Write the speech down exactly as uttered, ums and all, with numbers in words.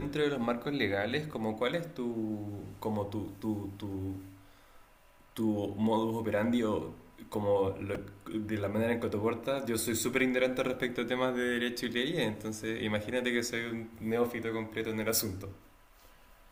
Dentro de los marcos legales, como cuál es tu, como tu, tu, tu, tu modus operandi o como lo- de la manera en que te portas? Yo soy súper ignorante respecto a temas de derecho y leyes, entonces imagínate que soy un neófito completo en el asunto.